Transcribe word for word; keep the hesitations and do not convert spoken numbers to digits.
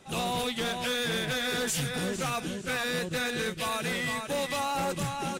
دایش رب دلبری بود